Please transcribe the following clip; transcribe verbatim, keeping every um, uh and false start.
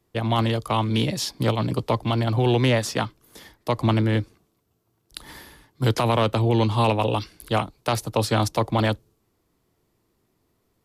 ja Man, joka on mies, jolloin niin kuin Tokmanni on hullu mies ja Tokmanni myy, myy tavaroita hullun halvalla. Ja tästä tosiaan Stockmann ja